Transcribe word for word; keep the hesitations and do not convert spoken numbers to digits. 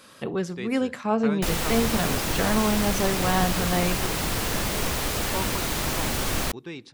It was really Peki. causing me to Önce think, and I was tanımlamak için journaling as I went, and I Korkmak için son. Bu da iç